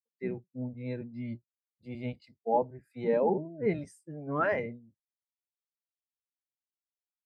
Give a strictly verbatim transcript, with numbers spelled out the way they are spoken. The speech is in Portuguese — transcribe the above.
ter o com o dinheiro de de gente pobre fiel, eles não é?